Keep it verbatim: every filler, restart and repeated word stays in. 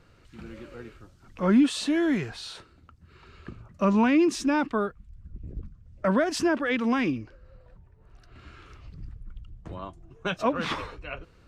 You better get ready for... Are you serious? A lane snapper, a red snapper ate a lane. Wow. That's oh. crazy.